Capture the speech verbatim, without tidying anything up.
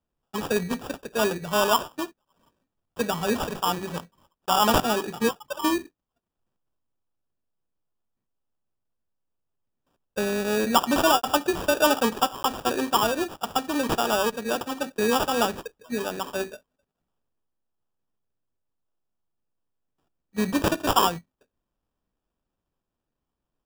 مش هيديك ست كالوري، ده هو لوحده كده هيصرف على الغذاء. فمثلا الاثنين أه لا بس انا اخدت السرقه، انا كنت فاتحه السرقه انت عارف، اخدته من سنه وانت دلوقتي مثلا بتبتدي مثلا على ست سنين ولا حاجه بيديك ست ساعات.